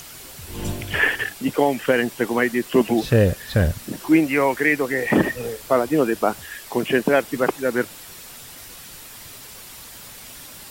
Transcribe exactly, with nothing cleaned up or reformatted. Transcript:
di conference, come hai detto tu. Sì, sì. Quindi io credo che eh, Paladino debba concentrarsi partita per